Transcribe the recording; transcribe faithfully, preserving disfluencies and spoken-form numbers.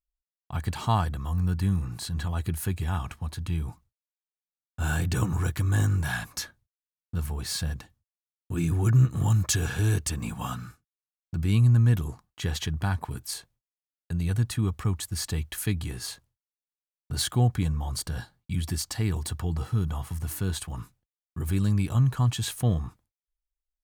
I could hide among the dunes until I could figure out what to do. I don't recommend that, the voice said. We wouldn't want to hurt anyone. The being in the middle gestured backwards, and the other two approached the staked figures. The scorpion monster used its tail to pull the hood off of the first one, revealing the unconscious form.